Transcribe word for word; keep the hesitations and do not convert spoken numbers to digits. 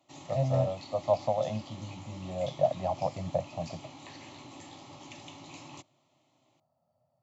Dat, en, uh, dat was wel eentje die, die, uh, ja, die had wel impact, vond ik.